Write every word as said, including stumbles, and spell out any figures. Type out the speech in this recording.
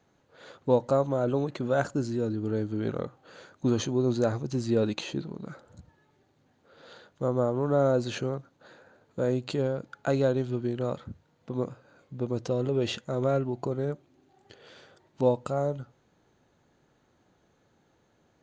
واقعا معلومه که وقت زیادی برای ببینم گذاشته بودم، زحمت زیادی کشیده بودم. من ممنونم ازشون و اینکه اگر این وبینار به مطالبش عمل بکنه واقعا